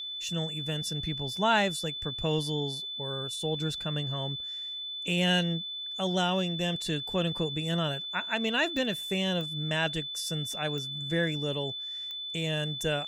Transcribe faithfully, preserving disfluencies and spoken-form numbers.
events in people's lives, like proposals or soldiers coming home, and allowing them to quote unquote be in on it. I, I mean, I've been a fan of magic since I was very little, and uh,